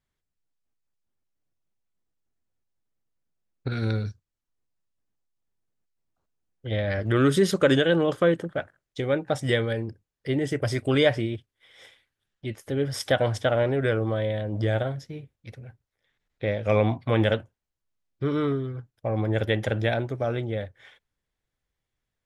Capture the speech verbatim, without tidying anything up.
Hmm. Ya, dulu sih suka dengerin lo-fi itu, Kak. Cuman pas zaman ini sih pasti kuliah sih. Gitu, tapi sekarang-sekarang ini udah lumayan jarang sih, gitu kan. Kayak kalau mau nyari, hmm, kalau mau nyerjain kerjaan tuh paling ya